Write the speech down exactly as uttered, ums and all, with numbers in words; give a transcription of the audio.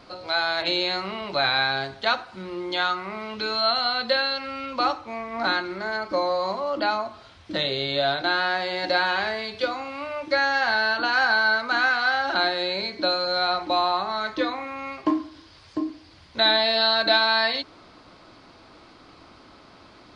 là hiện và chấp nhận đưa đến bất hạnh khổ đau, thì nay đại chúng ca la ma hãy từ bỏ chúng. Này đại